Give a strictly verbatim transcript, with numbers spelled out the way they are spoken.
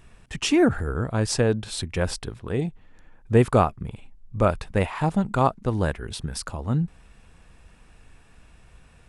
To cheer her, I said suggestively, "They've got me, but they haven't got the letters, Miss Cullen."